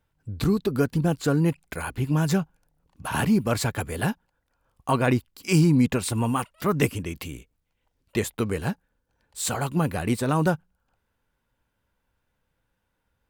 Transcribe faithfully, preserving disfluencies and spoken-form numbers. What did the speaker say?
द्रुत गतिमा चल्ने ट्राफिकमाझ भारी वर्षाका बेला अगाडि केही मिटरसम्म मात्र देखिँदै थिए। त्यस्तो बेला सडकमा गाडी चलाउँदा